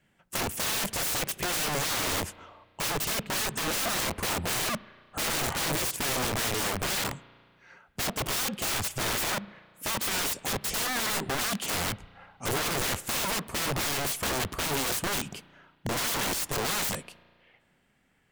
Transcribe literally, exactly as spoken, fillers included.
from five to six p m live on Take That the Radio program, heard on Harvest Family Radio One. But the podcast version features a ten-minute recap of one of their favorite programs from the previous week, minus the music.